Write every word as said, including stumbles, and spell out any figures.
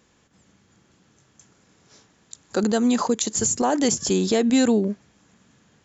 когда мне хочется сладостей я беру